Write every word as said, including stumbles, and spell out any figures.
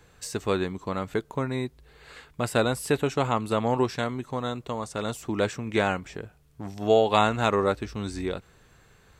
استفاده میکنن. فکر کنید مثلا سه تاشو همزمان روشن میکنن تا مثلا سولهشون گرم شه، واقعا حرارتشون زیاد.